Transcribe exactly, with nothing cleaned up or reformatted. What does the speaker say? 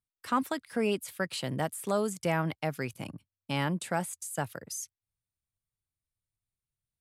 Conflict creates friction that slows down everything, and trust suffers.